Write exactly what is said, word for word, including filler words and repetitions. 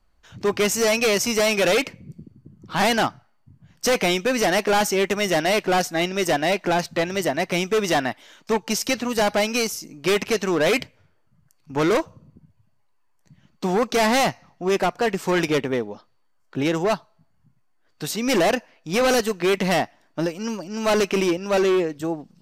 तो कैसे जाएंगे, ऐसे जाएंगे, राइट, है ना। चाहे कहीं पे भी जाना है, क्लास एट में जाना है, क्लास नाइन में जाना है, क्लास टेन में जाना है, कहीं पे भी जाना है, तो किसके थ्रू जा पाएंगे, इस गेट के थ्रू, राइट, बोलो। तो वो क्या है, वो एक आपका डिफॉल्ट गेटवे हुआ। क्लियर हुआ। तो सिमिलर ये वाला जो गेट है, मतलब इन इन वाले के लिए, इन वाले जो